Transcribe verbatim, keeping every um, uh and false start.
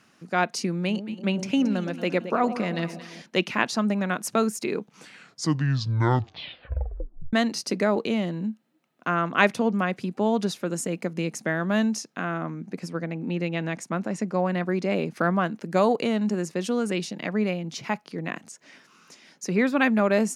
You've got to ma- maintain them if they get broken, if they catch something they're not supposed to. So these nets meant to go in. Um, I've told my people, just for the sake of the experiment, um, because we're going to meet again next month, I said go in every day for a month. Go into this visualization every day and check your nets. So here's what I've noticed.